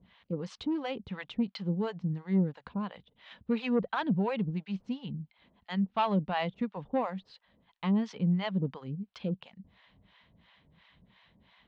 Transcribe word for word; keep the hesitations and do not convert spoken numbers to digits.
It was too late to retreat to the woods in the rear of the cottage, for he would unavoidably be seen, and, followed by a troop of horse, as inevitably taken.